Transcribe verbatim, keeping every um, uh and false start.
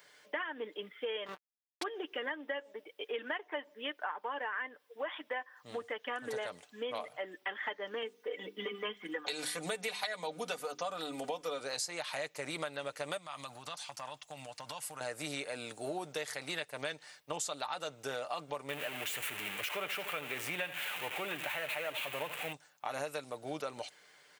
دعم الإنسان، كل الكلام ده المركز بيبقى عبارة عن وحدة متكاملة, متكاملة. من آه. الخدمات للناس اللي موجودة. الخدمات دي الحقيقة موجودة في إطار المبادرة الرئاسية حياة كريمة، إنما كمان مع مجهودات حضراتكم وتضافر هذه الجهود ده يخلينا كمان نوصل لعدد أكبر من المستفيدين. بشكرك شكرا جزيلا وكل التحية الحقيقة لحضراتكم على هذا المجهود المحترم.